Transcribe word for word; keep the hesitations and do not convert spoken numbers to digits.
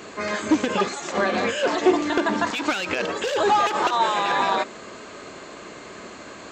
You probably could.